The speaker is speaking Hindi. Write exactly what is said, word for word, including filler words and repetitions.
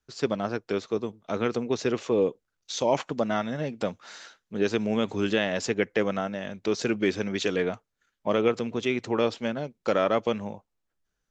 उससे बना सकते हो उसको तुम, अगर तुमको सिर्फ सॉफ्ट बनाने हैं ना एकदम, जैसे मुंह में घुल जाए ऐसे गट्टे बनाने हैं, तो सिर्फ बेसन भी चलेगा। और अगर तुमको चाहिए कि थोड़ा उसमें ना करारापन हो,